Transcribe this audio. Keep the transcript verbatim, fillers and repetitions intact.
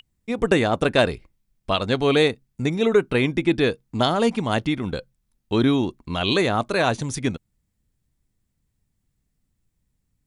പ്രിയപ്പെട്ട യാത്രക്കാരെ, പറഞ്ഞ പോലെ നിങ്ങളുടെ ട്രെയിൻ ടിക്കറ്റ് നാളേക്ക് മാറ്റിയിട്ടുണ്ട്. ഒരു നല്ല യാത്ര ആശംസിക്കുന്നു!